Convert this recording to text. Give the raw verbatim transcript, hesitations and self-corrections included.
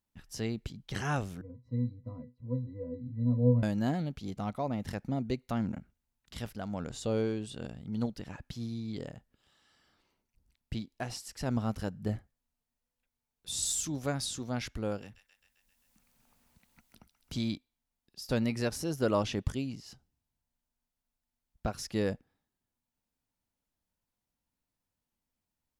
Tu sais, puis grave. Tu vois, il vient d'avoir un an, puis il est encore dans un traitement big time. Là. Greffe de la moelle osseuse, euh, immunothérapie. Euh, puis, asti que ça me rentrait dedans. Souvent, souvent, je pleurais. Puis, c'est un exercice de lâcher prise. Parce que